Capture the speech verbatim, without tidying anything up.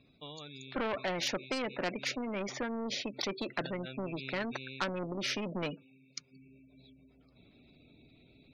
Pro e-shopy je tradičně nejsilnější třetí adventní víkend a nejbližší dny.